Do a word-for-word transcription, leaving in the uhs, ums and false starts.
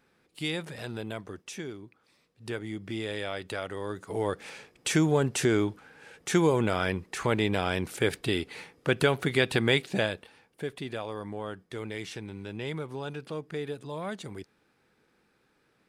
Give and the number two, W B A I dot org, or two one two, two oh nine, two nine five oh. But don't forget to make that fifty dollars or more donation in the name of Leonard Lopate at large, and we